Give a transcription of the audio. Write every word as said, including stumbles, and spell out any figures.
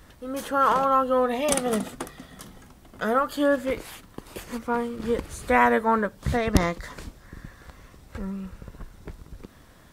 Let me try on, I'll go to heaven. I don't care if it, if I get static on the playback.